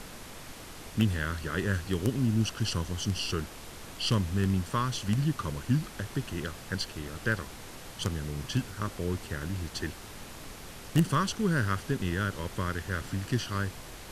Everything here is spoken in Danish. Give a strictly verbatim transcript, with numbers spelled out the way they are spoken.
Min herre, jeg er Jeronimus Christoffersens søn, som med min fars vilje kommer hid at begære hans kære datter, som jeg nogen tid har båret kærlighed til. Min far skulle have haft den ære at opvarte herr Filkeschrey,